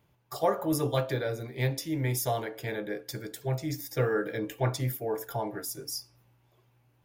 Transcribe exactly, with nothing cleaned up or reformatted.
Clark was elected as an anti-Masonic candidate to the twenty-third and twenty-fourth Congresses.